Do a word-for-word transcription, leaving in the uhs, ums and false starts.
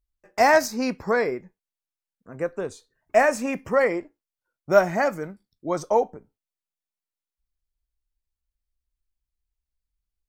As he prayed, now get this, as he prayed, the heaven was open.